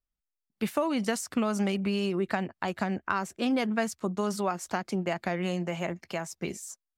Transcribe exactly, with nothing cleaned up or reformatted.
Before we just close, maybe we can I can ask any advice for those who are starting their career in the healthcare space.